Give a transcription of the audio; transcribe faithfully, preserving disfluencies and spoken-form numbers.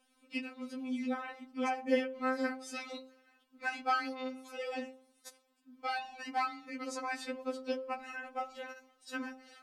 ที่นั่งจะมีลายลายเดิมมาสั่งในบางเลยบางในบางในบางสมัยเชื่อมต่อปัญหาบางอย่างใช่ไหม